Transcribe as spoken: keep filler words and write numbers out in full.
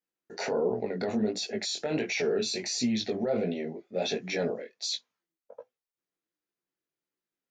occur when a government's expenditures exceed the revenue that it generates.